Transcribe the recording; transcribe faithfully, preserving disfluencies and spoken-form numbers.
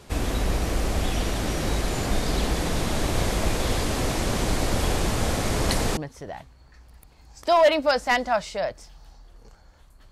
To that. Still waiting for a Santos shirt.